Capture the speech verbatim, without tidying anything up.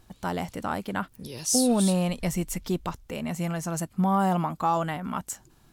tai lehtitaikina Jeesus. uuniin ja sitten se kipattiin ja siinä oli sellaiset maailman kauneimmat